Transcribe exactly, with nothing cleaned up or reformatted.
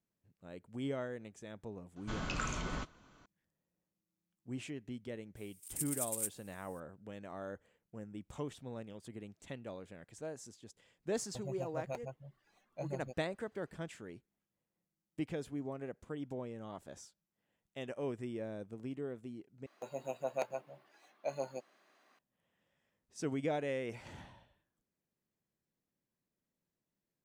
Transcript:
Like, we are an example of we are shit. We should be getting paid two dollars an hour when our when the post-millennials are getting ten dollars an hour. Because this is just, this is who we elected. We're going to bankrupt our country because we wanted a pretty boy in office. And, oh, the uh, the leader of the... So we got a...